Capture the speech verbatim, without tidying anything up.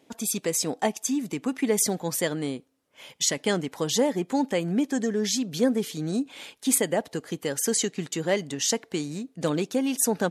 participation active des populations concernées. Chacun des projets répond à une méthodologie bien définie qui s'adapte aux critères socioculturels de chaque pays dans lesquels ils sont implantés.